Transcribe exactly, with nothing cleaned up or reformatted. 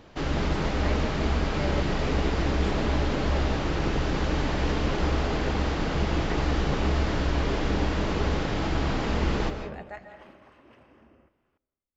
يبقى